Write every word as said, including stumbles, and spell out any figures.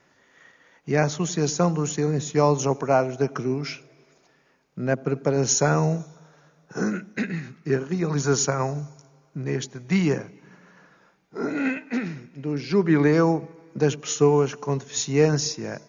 E a Associação dos Silenciosos Operários da Cruz, na preparação e realização, neste dia do jubileu das pessoas com deficiência